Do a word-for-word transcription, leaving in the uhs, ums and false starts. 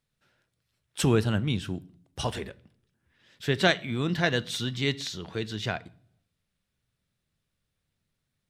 作为他的秘书跑腿的。所以在宇文泰的直接指挥之下，